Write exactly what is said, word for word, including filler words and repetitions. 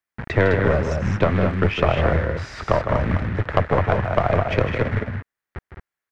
Terry West, Dunfermline, Scotland. The couple had five children.